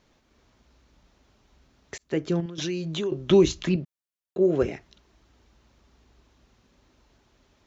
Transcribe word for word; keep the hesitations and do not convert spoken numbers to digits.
Кстати, он уже идет, дождь, ты б***ковая.